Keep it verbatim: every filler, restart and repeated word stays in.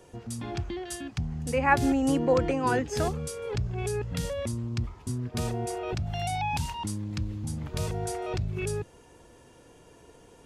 They have mini boating also.